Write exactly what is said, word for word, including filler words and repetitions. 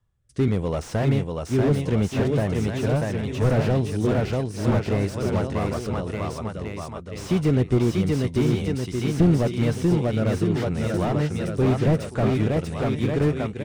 С теми волосами, волосами и острыми чертами выражал выражал, смотря и сидя на переднем сиденье, сын в отме сын в разрушенные планы поиграть в компьютер, в игры,